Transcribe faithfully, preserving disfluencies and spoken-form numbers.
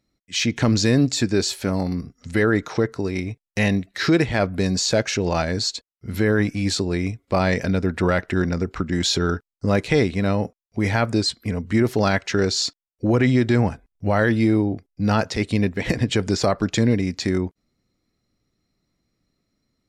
she comes into this film very quickly and could have been sexualized very easily by another director, another producer. Like, hey, you know, we have this, you know, beautiful actress. What are you doing? Why are you not taking advantage of this opportunity to